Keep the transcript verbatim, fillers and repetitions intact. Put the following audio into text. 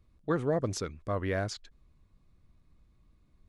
"Where's Robinson?" Bobby asked.